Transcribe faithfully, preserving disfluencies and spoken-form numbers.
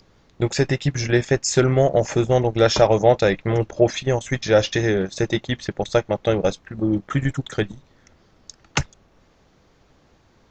Donc cette équipe, je l'ai faite seulement en faisant donc l'achat-revente avec mon profit. Ensuite, j'ai acheté euh, cette équipe. C'est pour ça que maintenant, il ne me reste plus, plus du tout de crédit.